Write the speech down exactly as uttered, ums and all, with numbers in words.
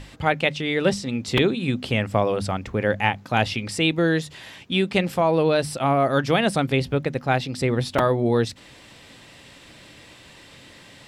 podcatcher you're listening to. You can follow us on Twitter at Clashing Sabers. You can follow us uh, or join us on Facebook at the Clashing Sabers Star Wars